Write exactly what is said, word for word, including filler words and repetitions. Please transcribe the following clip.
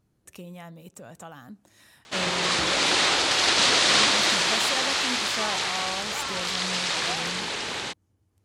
kényelmétől talán. Beszélgetünk, és azt érzem,